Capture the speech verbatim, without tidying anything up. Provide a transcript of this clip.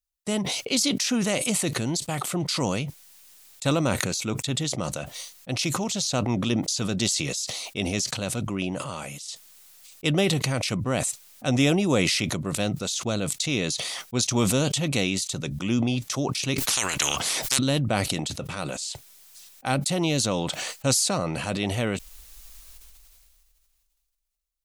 Then is it true they're Ithacans back from Troy?" Telemachus looked at his mother, and she caught a sudden glimpse of Odysseus in his clever green eyes. It made her catch her breath, and the only way she could prevent the swell of tears was to avert her gaze to the gloomy, torchlit corridor that led back into the palace. At ten years old, her son had inherited